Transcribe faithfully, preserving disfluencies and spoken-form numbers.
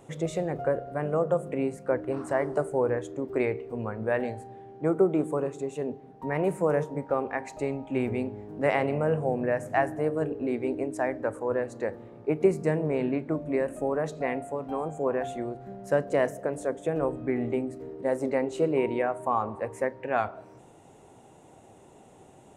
Deforestation occurs when lot of trees cut inside the forest to create human dwellings. Due to deforestation, many forests become extinct, leaving the animal homeless as they were living inside the forest. It is done mainly to clear forest land for non-forest use such as construction of buildings, residential area, farms, et cetera.